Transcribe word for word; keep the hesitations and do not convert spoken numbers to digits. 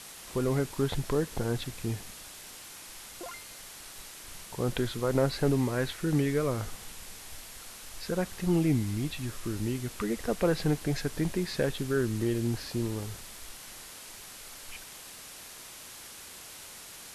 Colher um recurso importante aqui. Enquanto isso vai nascendo mais formiga lá. Será que tem um limite de formiga? Por que que tá parecendo que tem setenta e sete vermelhas em cima, mano?